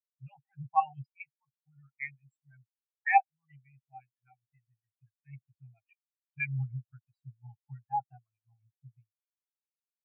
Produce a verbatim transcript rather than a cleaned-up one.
Don't forget to follow us Facebook, Twitter, and Instagram at Murray Baseline, and obviously the Thank you so much to everyone who purchased Super Bowl for half that money going to the